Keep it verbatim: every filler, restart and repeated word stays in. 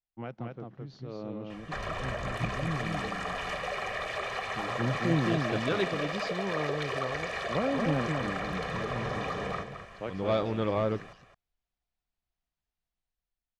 Ouais, t'as un peu plus. Euh... T'aimes bien les comédies sinon euh, généralement? Ouais, ouais, ouais, ouais. On, aura, on aura